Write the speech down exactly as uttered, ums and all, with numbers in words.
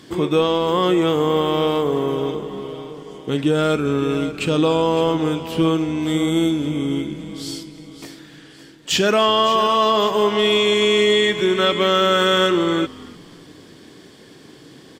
خدایا مگر کلام تو نیست، چرا امید نبند